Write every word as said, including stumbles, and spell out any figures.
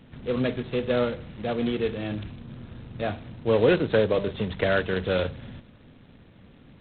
able to make the save that, that we needed, and yeah. Well, what does it say about this team's character to